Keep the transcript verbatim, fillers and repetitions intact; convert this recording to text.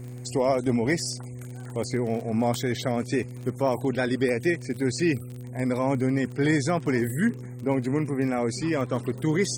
l'histoire de Maurice, parce qu'on on marche sur les chantiers. Le parcours de la liberté, c'est aussi une randonnée plaisante pour les vues. Donc, du monde peut venir là aussi en tant que touriste.